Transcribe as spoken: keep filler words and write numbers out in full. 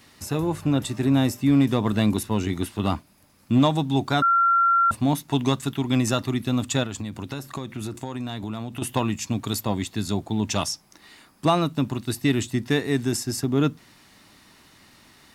Севов на четиринайсети юни. Добър ден, госпожи и господа. Нова блокада в мост подготвят организаторите на вчерашния протест, който затвори най-голямото столично кръстовище за около час. Планът на протестиращите е да се съберат